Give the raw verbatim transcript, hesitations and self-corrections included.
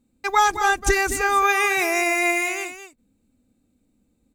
It was my tears away.